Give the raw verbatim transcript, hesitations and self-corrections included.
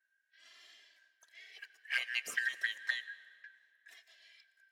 Absolut inte.